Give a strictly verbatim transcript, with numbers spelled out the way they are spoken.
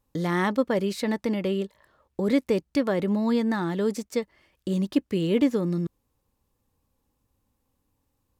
Lab പരീക്ഷണത്തിനിടയിൽ ഒരു തെറ്റ് വരുമോയെന്ന് ആലോചിച്ച് എനിക്ക് പേടി തോന്നുന്നു.